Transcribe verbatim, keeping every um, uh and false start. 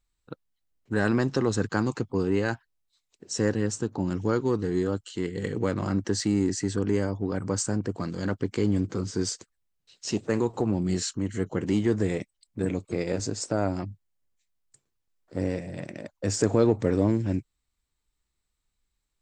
Realmente lo cercano que podría ser este con el juego, debido a que, bueno, antes sí, sí solía jugar bastante cuando era pequeño, entonces sí tengo como mis, mis recuerdillos de, de lo que es esta, eh, este juego, perdón.